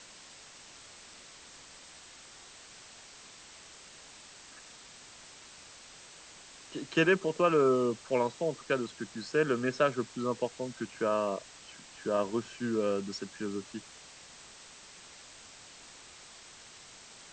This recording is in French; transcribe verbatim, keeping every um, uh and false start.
Quel est pour toi, le, pour l'instant, en tout cas de ce que tu sais, le message le plus important que tu as, tu, tu as reçu euh, de cette philosophie?